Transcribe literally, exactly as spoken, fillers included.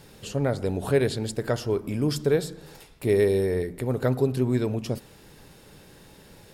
Personas de mujeres, en este caso ilustres, que, que, bueno, que han contribuido mucho a